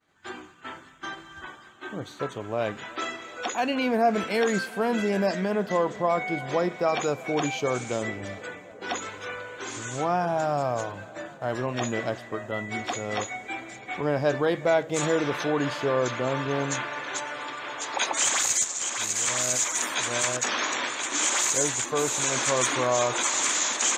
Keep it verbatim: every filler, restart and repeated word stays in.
You're such a lag. I didn't even have an Ares Frenzy, and that Minotaur proc just wiped out that forty shard dungeon. Wow. Alright, we don't need no expert dungeon, so we're going to head right back in here to the forty shard dungeon. That, that. There's the first Minotaur proc.